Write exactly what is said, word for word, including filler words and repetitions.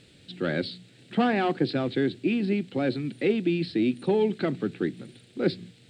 stress, try Alka-Seltzer's easy, pleasant A B C cold comfort treatment. Listen.